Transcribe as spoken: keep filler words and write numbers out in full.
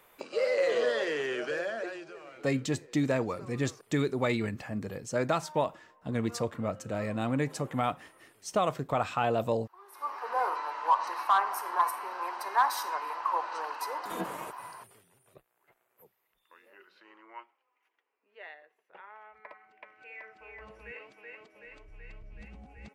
Yeah, man. How you doing? They just do their work. They just do it the way you intended it. So that's what I'm going to be talking about today. And I'm going to be talking about, start off with quite a high level. Who's Walk Alone and what defines him as being internationally incorporated? Are you here to see anyone? Yes. Um, here, here, here, here, here.